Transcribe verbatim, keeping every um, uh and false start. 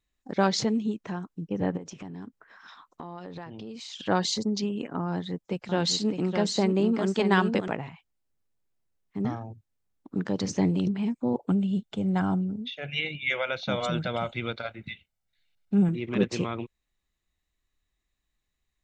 रोशन ही था उनके दादाजी का नाम। और हम्म, राकेश रोशन जी और ऋतिक और रोशन, ऋतिक इनका रोशन, सरनेम इनका उनके नाम पे सरनेम पड़ा है है ना। हाँ। उनका जो सरनेम है वो उन्हीं के नाम चलिए, ये वाला को सवाल जोड़ तब के। आप ही बता दीजिए। हम्म ये मेरे पूछिए। दिमाग में